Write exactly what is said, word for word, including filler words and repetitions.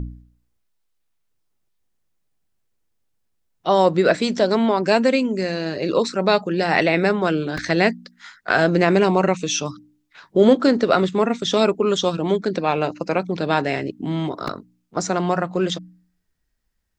اه بيبقى فيه تجمع جاذرينج، الأسرة بقى كلها، العمام والخالات. آه، بنعملها مرة في الشهر. وممكن تبقى مش مرة في الشهر كل شهر، ممكن تبقى على فترات متباعدة يعني م- آه، مثلا مرة كل شهر.